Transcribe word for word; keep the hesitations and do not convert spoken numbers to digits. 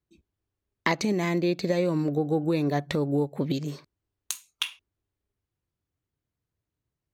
ate n'andeeterayo omugogo gw'engatta ogwokubiri.